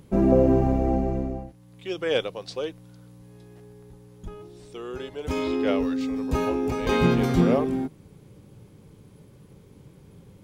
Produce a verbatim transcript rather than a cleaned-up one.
Cue the band up on Slate. thirty minute music hour, show number one one eight, Taylor Brown.